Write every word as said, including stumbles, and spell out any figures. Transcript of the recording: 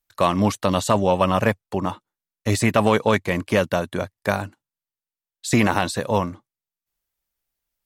matkaan mustana savuavana reppuna, ei siitä voi oikein kieltäytyäkään. Siinähän se on.